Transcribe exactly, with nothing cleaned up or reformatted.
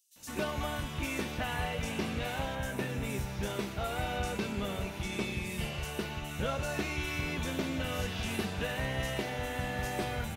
Go monkeys hiding underneath some other monkeys. Nobody even knows she's there.